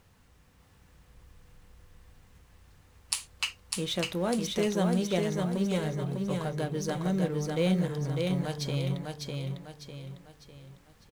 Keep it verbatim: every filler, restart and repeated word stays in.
eshatu wagiteeza mwigana makumyabiri okagabizamu emirundi ena notunga kyenda.